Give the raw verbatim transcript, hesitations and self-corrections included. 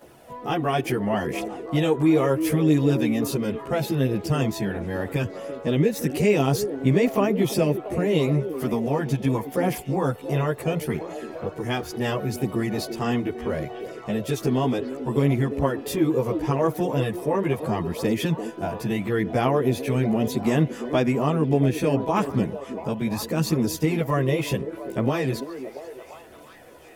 I'm Roger Marsh. You know, we are truly living in some unprecedented times here in America, and amidst the chaos, you may find yourself praying for the Lord to do a fresh work in our country. Well, perhaps now is the greatest time to pray. And in just a moment, we're going to hear part two of a powerful and informative conversation. Uh, today, Gary Bauer is joined once again by the Honorable Michelle Bachmann. They'll be discussing the state of our nation and why it is